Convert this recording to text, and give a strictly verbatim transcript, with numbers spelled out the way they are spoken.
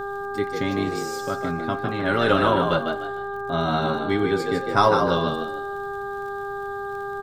Dick Cheney's fucking company. I really don't know, but uh, we would just get pallet loads